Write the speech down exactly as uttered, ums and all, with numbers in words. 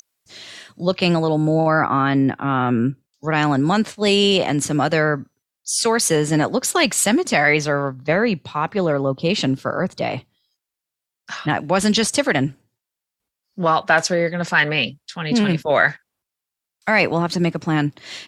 looking a little more on um, Rhode Island Monthly and some other sources, and it looks like cemeteries are a very popular location for Earth Day. Now, it wasn't just Tiverton. Well, that's where you're going to find me, twenty twenty-four. Mm. All right, we'll have to make a plan.